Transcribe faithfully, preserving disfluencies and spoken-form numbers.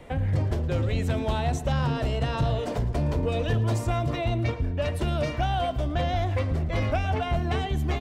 The reason why I started out, well, it was something that took over me. It paralyzed me.